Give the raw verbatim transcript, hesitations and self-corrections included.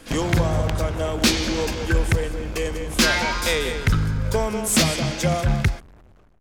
You walk on a way up your friend them from. Hey, come Sanja.